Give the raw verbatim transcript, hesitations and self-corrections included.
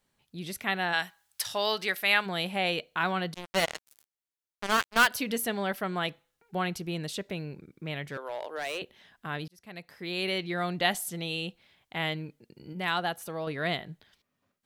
You just kind of told your family, hey, I want to do this. Not, not too dissimilar from like wanting to be in the shipping manager role, right? Uh, you just kind of created your own destiny, and now that's the role you're in.